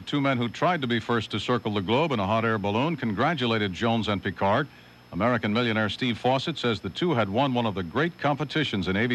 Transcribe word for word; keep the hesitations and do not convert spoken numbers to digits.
Two men who tried to be first to circle the globe in a hot air balloon congratulated Jones and Piccard. American millionaire Steve Fawcett says the two had won one of the great competitions in aviation.